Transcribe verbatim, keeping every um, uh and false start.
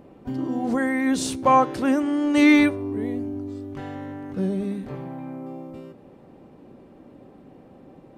The way your sparkling earrings play.